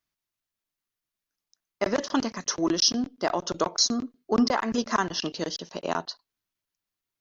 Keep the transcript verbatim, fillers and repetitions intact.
Er wird von der katholischen, der orthodoxen und der anglikanischen Kirche verehrt.